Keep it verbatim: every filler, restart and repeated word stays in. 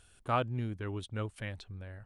God knew there was no phantom there.